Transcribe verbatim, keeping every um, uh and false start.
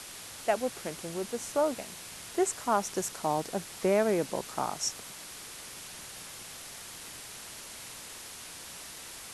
that we're printing with the slogan. This cost is called a variable cost.